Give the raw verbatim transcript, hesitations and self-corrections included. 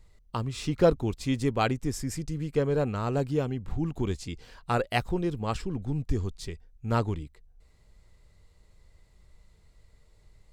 আমি স্বীকার করছি যে বাড়িতে সিসিটিভি ক্যামেরা না লাগিয়ে আমি ভুল করেছি আর এখন এর মাশুল গুণতে হচ্ছে। নাগরিক